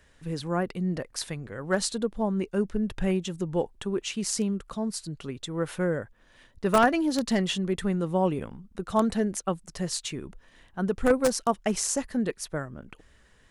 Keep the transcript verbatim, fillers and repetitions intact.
His right index finger rested upon the opened page of the book to which he seemed constantly to refer, dividing his attention between the volume, the contents of the test tube, and the progress of a second experiment.